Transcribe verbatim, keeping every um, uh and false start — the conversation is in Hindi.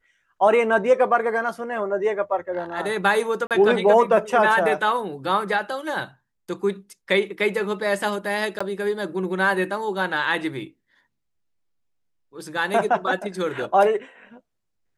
और ये नदिया का पार का गाना सुने हो? नदिया का पार का गाना, अरे भाई वो तो मैं कभी बहुत कभी अच्छा गुनगुना अच्छा देता हूँ, गाँव जाता हूँ ना तो कुछ कई कई जगहों पे ऐसा होता है, कभी कभी मैं गुनगुना देता हूँ वो गाना आज भी। उस गाने की तो बात ही छोड़ दो। और